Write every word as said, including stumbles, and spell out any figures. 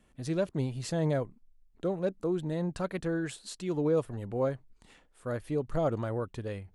As he left me, he sang out, "Don't let those Nantucketers steal the whale from you, boy, for I feel proud of my work today."